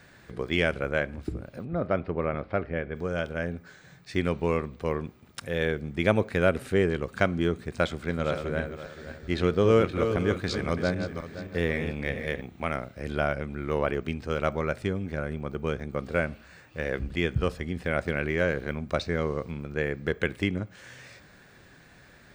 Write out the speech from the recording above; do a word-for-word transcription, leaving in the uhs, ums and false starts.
Podía tratar, no tanto por la nostalgia que te pueda traer, sino por, por eh, digamos, que dar fe de los cambios que está sufriendo la ciudad y sobre todo los cambios que se notan en, en, bueno, en, la, en lo variopinto de la población, que ahora mismo te puedes encontrar eh, diez, doce, quince nacionalidades en un paseo de vespertino.